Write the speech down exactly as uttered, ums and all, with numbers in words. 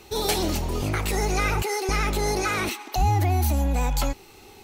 I could lie, could lie, could lie. Everything that you